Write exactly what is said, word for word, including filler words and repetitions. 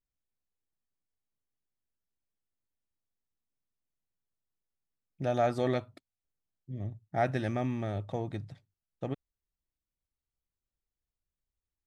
لا لا، عايز اقول لك، عادل امام قوي جدا. طب